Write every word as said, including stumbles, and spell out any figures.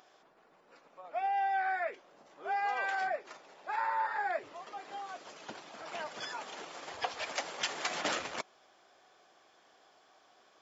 Hey! Hey! Hey! Oh my God! Look out!